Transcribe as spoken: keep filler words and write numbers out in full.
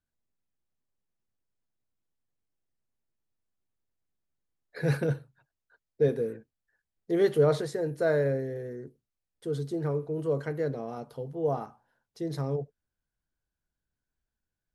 对对，因为主要是现在就是经常工作看电脑啊，头部啊，经常